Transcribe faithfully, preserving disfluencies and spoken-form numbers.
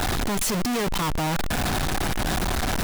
That's a deal, Papa.